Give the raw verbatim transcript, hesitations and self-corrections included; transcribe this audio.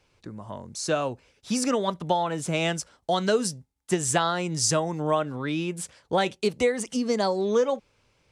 through Mahomes. So he's going to want the ball in his hands on those design zone run reads. Like, if there's even a little